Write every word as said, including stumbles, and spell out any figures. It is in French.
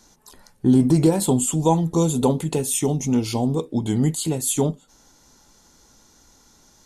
Les dégâts sont souvent cause d'amputation d'une jambe ou de mutilation.